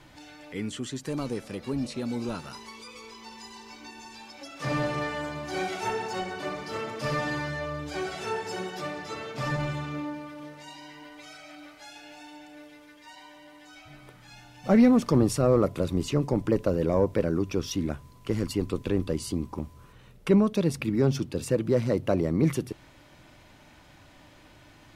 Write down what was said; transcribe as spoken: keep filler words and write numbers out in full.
en su sistema de frecuencia modulada. Habíamos comenzado la transmisión completa de la ópera Lucio Silla, que es el ciento treinta y cinco, que Mozart escribió en su tercer viaje a Italia en mil setecientos